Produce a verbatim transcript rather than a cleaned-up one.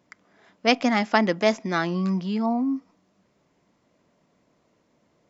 where can I find the best Naengmyeon